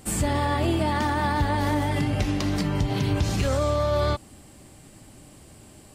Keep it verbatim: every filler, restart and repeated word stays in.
sayang.